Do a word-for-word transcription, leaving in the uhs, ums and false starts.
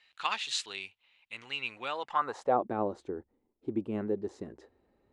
Cautiously, and leaning well upon the stout baluster, he began the descent.